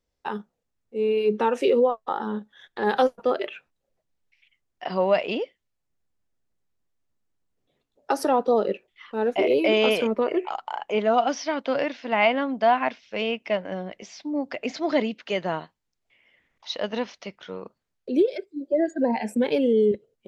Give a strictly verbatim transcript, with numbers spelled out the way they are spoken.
آه، إيه تعرفي ايه هو آه، آه، أسرع طائر؟ هو ايه؟ أسرع طائر، تعرفي آه، ايه آه، أسرع طائر؟ آه، اللي هو اسرع طائر في العالم ده، عارفاه كان آه، اسمه ك- اسمه غريب كده. مش قادرة افتكره. ليه اسم كده شبه أسماء